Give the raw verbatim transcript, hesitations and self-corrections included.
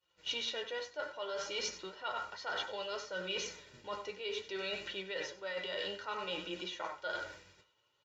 She suggested policies to help such owners service mortgages during periods where their income may be disrupted.